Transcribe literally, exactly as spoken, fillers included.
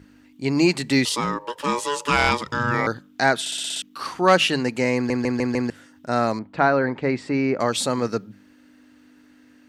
You need to do so because these guys are absolutely crushing the game. Um, Tyler and K C are some of the